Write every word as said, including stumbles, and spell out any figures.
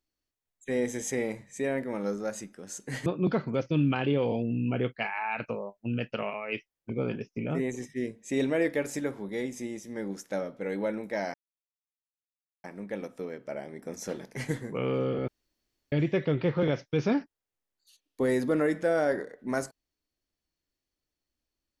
Sí, sí, sí, sí, eran como los básicos. ¿No- ¿Nunca jugaste un Mario o un Mario Kart o un Metroid, algo del estilo? Sí, sí, sí. Sí, el Mario Kart sí lo jugué y sí, sí me gustaba, pero igual nunca, nunca lo tuve para mi consola. Uh, ¿ahorita con qué juegas? ¿P C? Pues bueno, ahorita más